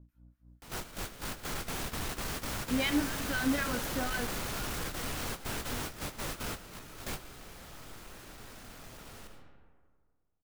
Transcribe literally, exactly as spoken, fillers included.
The end of the cylinder was still as